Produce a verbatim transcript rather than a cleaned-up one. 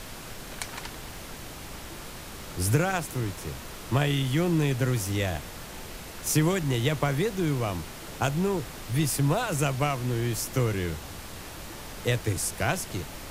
Здравствуйте, мои юные друзья! Сегодня я поведаю вам одну весьма забавную историю. Этой сказки